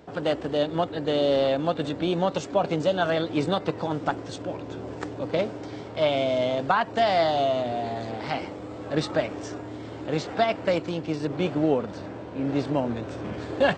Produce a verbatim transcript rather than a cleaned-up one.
That the, the MotoGP, motorsport in general, is not a contact sport, okay? Uh, but uh, hey, respect. Respect, I think, is a big word in this moment.